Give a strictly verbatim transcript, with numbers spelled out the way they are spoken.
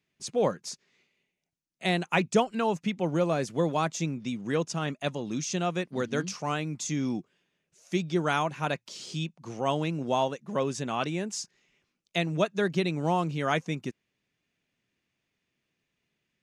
sports. And I don't know if people realize we're watching the real-time evolution of it, where mm-hmm. they're trying to figure out how to keep growing while it grows in audience. And what they're getting wrong here, I think, is